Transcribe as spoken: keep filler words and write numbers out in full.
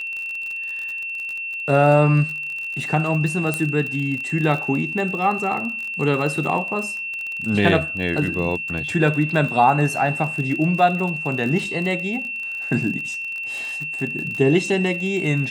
Ähm, Ich kann auch ein bisschen was über die Thylakoidmembran sagen. Oder weißt du da auch was? Ich kann Nee, da, nee, also überhaupt nicht. Thylakoidmembran ist einfach für die Umwandlung von der Lichtenergie, Licht, für der Lichtenergie in